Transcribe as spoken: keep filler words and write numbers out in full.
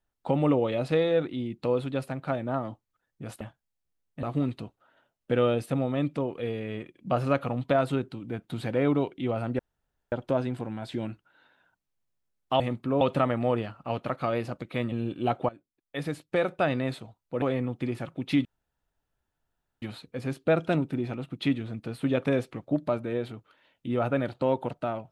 cómo lo voy a hacer y todo eso ya está encadenado, ya está, está junto. Pero en este momento eh, vas a sacar un pedazo de tu, de tu cerebro y vas a enviar toda esa información a, por ejemplo, a otra memoria, a otra cabeza pequeña, la cual es experta en eso, por ejemplo, en utilizar cuchillos, es experta en utilizar los cuchillos, entonces tú ya te despreocupas de eso y vas a tener todo cortado.